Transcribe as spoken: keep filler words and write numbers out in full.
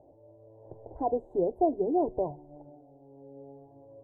他的鞋子也有洞。